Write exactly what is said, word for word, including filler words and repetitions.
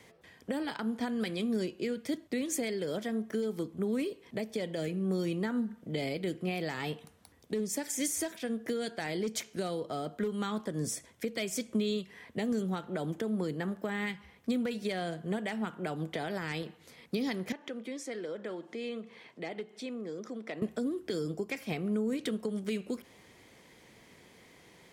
Đó là âm thanh mà những người yêu thích tuyến xe lửa răng cưa vượt núi đã chờ đợi mười năm để được nghe lại. Đường sắt zigzag răng cưa tại Lithgow ở Blue Mountains, phía tây Sydney, đã ngừng hoạt động trong mười năm qua, nhưng bây giờ nó đã hoạt động trở lại. Những hành khách trong chuyến xe lửa đầu tiên đã được chiêm ngưỡng khung cảnh ấn tượng của các hẻm núi trong công viên quốc